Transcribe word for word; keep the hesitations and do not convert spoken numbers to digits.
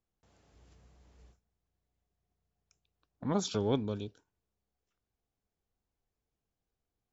у нас живот болит